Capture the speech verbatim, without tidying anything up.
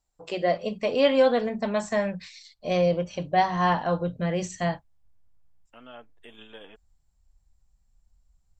وكده. انت ايه الرياضة اللي انت مثلا آه، بتحبها او بتمارسها؟ انا ال-